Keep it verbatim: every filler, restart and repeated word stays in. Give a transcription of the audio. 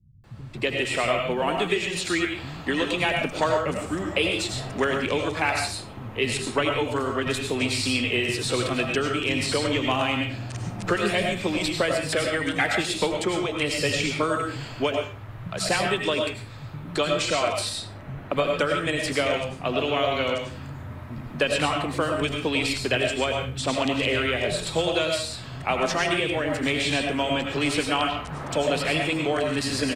to get this shot up, but we're on Division Street. You're looking at the part of Route eight where the overpass is right over where this police scene is. So it's on the Derby and Skonia line. Pretty heavy police presence out here. We actually spoke to a witness that she heard what sounded like gunshots about thirty minutes ago, a little while ago. That's not confirmed with police, but that is what someone in the area has told us. Uh, we're trying to get more information at the moment. Police have not told us anything more than this is an